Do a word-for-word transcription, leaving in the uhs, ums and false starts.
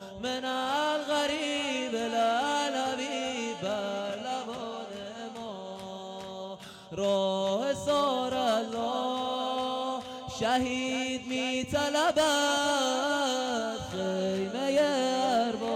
من الغریب العلوی بر لبان ما راه سار الله شهید می طلبد خیمه ارباب